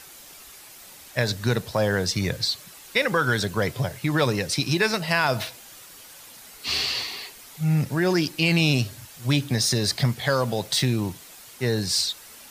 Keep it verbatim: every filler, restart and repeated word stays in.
as good a player as he is. Dana Berger is a great player. He really is. He, he doesn't have really any weaknesses comparable to his